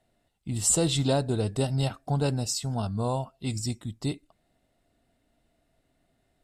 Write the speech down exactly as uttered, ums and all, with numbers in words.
Il s'agit là de la dernière condamnation à mort exécutée.